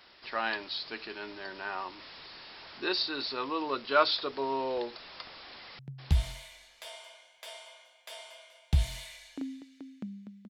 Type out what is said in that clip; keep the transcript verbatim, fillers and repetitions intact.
try and stick it in there now. This is a little adjustable